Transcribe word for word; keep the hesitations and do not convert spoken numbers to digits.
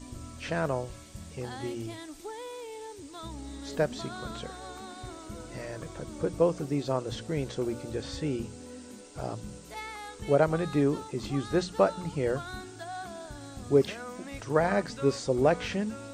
channel in the step sequencer. And if I put both of these on the screen so we can just see, um, what I'm going to do is use this button here, which drags the selection